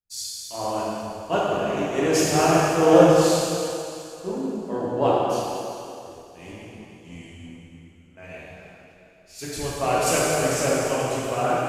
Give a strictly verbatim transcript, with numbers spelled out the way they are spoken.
On Monday, it is time for us. Who or what made you mad? six one five, seven three seven, one two five.